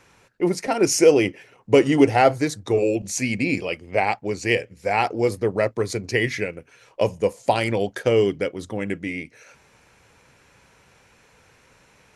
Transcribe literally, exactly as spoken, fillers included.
It was kind of silly, but you would have this gold C D. Like, that was it. That was the representation of the final code that was going to be